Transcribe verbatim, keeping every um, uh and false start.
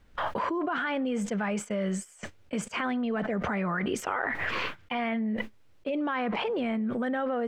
who behind these devices is telling me what their priorities are. And in my opinion, Lenovo